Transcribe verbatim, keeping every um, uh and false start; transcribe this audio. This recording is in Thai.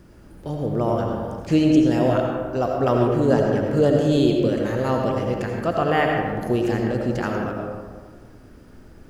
พอผมลองอ่ะคือจริงๆแล้วอ่ะเราเรามีเพื่อนอย่างเพื่อนที่เปิดร้านเหล้าเปิดอะไรด้วยกันก็ตอนแรกผมคุยกันก็คือจะเอาแบบ